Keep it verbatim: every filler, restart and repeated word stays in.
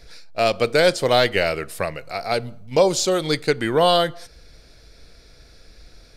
Uh, but that's what I gathered from it. I, I most certainly could be wrong.